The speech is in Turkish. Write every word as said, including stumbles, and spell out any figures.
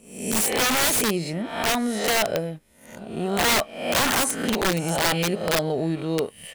İsteyen seyircinin yalnızca e, yılda en az bir oyun izlenmeli kuralına uyduğu